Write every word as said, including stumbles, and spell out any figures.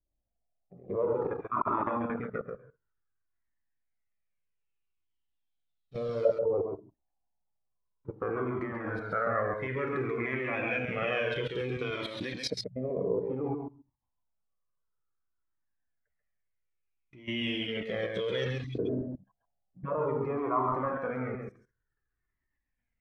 برضه بتتعامل معانا كده. هو البرنامج جامد الصراحة، وفي برضه الأغنية اللي علقت معايا، شفت أنت فليكس فيلو؟ دي كانت أغنية ضربت جامد، عملت لها ترند.